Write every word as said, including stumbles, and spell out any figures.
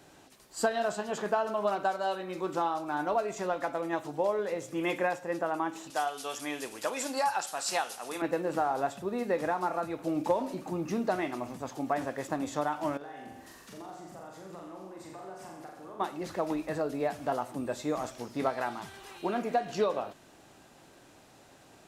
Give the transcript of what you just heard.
Senyores, senyors, què tal? Molt bona tarda, benvinguts a una nova edició del Catalunya Futbol. És dimecres trenta de maig del dos mil divuit. Avui és un dia especial. Avui emetem des de l'estudi de grama radio punt com i conjuntament amb els nostres companys d'aquesta emissora online. Som a les instal·lacions del nou municipal de Santa Coloma i és que avui és el dia de la Fundació Esportiva Grama, una entitat jove